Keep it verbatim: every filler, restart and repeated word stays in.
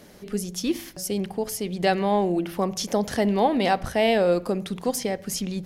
Positif. C'est une course évidemment où il faut un petit entraînement, mais après, euh, comme toute course, il y a la possibilité